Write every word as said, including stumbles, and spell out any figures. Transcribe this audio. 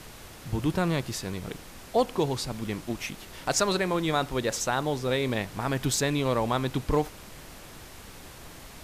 Budú tam nejakí seniori? Od koho sa budem učiť? A samozrejme oni vám povedia, samozrejme, máme tu seniorov, máme tu prof...